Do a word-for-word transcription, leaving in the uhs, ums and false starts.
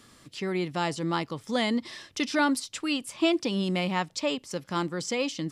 Security advisor Michael Flynn to Trump's tweets hinting he may have tapes of conversations